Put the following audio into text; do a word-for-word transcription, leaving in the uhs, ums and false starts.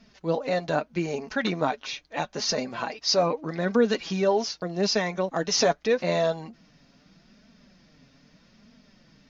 will end up being pretty much at the same height. So remember that heels from this angle are deceptive, and